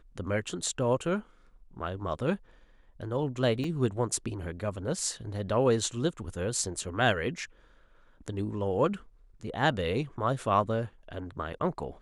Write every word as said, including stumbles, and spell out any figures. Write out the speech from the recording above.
The merchant's daughter, my mother, an old lady who had once been her governess, and had always lived with her since her marriage, the new lord, the abbé, my father, and my uncle.